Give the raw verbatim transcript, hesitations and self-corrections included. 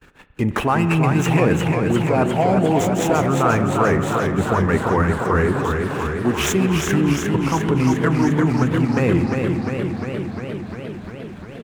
inclining his head with that almost saturnine grace, if one may coin a phrase, which seems to accompany every movement he made.